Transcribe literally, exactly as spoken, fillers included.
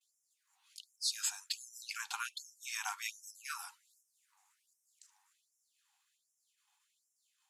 Hacia centro del retrato y era bien mediada.